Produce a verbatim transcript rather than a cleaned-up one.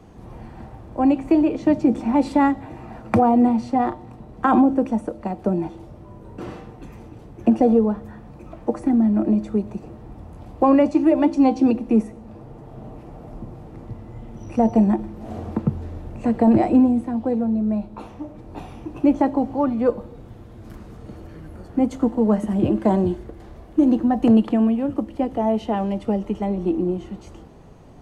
Onixili xochitlasha wanasha amo totlasokatonal. Intlayua oksemano nechwitik. Wan nechilwi machinechimiktis. Tlakana tlakana ininsankuelo nime. Nitlakukulyo. Nechkukuwasay enkani. Nenikmatinik yomoyol kopia kaesha unechwaltitlanili inishochitl.